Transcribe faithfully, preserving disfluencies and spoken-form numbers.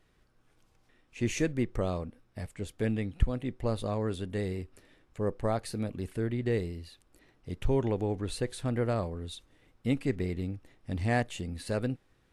She should be proud. After spending twenty plus hours a day for approximately thirty days, a total of over six hundred hours, incubating and hatching seven